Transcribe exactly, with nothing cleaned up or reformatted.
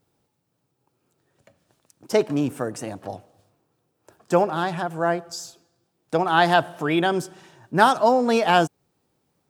Take me, for example. Don't I have rights? Don't I have freedoms? Not only as